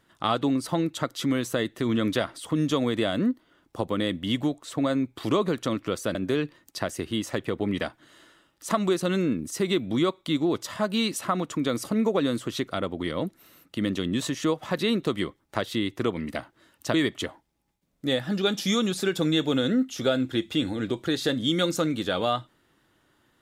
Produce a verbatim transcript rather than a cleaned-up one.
아동 성착취물 사이트 운영자 손정우에 대한 법원의 미국 송환 불허 결정을 둘러싼 안들 자세히 살펴봅니다. 삼 부에서는 세계무역기구 차기 사무총장 선거 관련 소식 알아보고요. 김현정 뉴스쇼 화제 인터뷰 다시 들어봅니다. 자주 뵙죠. 네, 한 주간 주요 뉴스를 정리해보는 주간 브리핑. 오늘도 프레시안 이명선 기자와